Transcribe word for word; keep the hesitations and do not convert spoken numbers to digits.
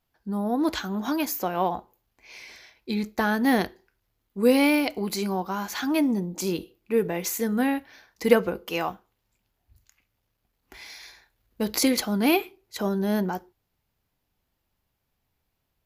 너무 당황했어요. 일단은 왜 오징어가 상했는지를 말씀을 드려볼게요. 며칠 전에 저는 마...